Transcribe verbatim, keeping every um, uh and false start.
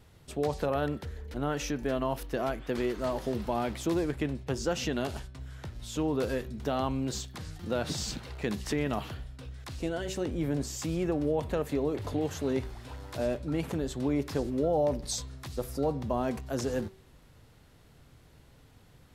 It's water in, and that should be enough to activate that whole bag so that we can position it so that it dams this container. You can actually even see the water, if you look closely, uh, making its way towards the flood bag as it